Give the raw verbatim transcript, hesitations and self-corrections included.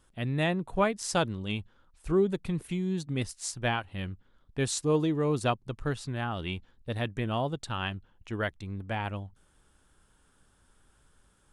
And then, quite suddenly, through the confused mists about him, there slowly rose up the personality that had been all the time directing the battle.